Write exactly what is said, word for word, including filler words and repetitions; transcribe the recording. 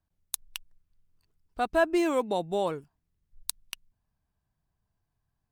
Papa bi robɔ ball.